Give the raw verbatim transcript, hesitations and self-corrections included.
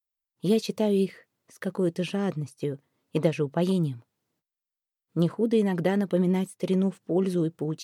Я читаю их с какой-то жадностью и даже упоением. Не худо иногда напоминать старину в пользу и поучить